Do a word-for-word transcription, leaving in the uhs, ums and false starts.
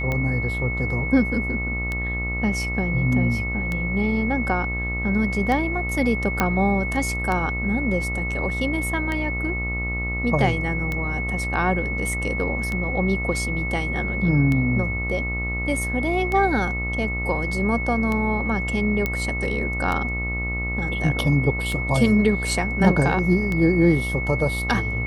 しょうがないでしょうけど。確かに確うん。かにね。なんかあの時代祭りとかも確か何でしたっけ、お姫様役みはい。たいなのが確かあるんですけど、そのおみこしみたいなのうに乗ん。って。で、それが結構地元の、まあ、権力者というか、なんだろ権力者。う。はい。権力者ななんか、んか、ゆ、ゆ由緒正しき。あ、